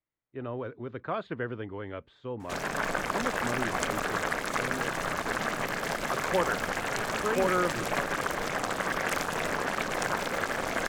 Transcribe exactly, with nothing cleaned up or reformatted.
You know, with, with the cost of everything going up so much, how much money is it? A quarter. A quarter of the